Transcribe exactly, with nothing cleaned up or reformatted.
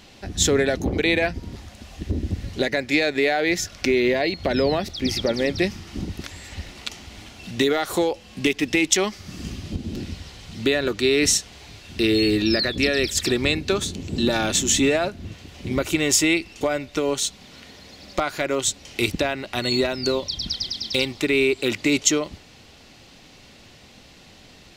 Sobre la cumbrera, la cantidad de aves que hay, palomas principalmente. Debajo de este techo, vean lo que es eh, la cantidad de excrementos, la suciedad. Imagínense cuántos pájaros están anidando entre el techo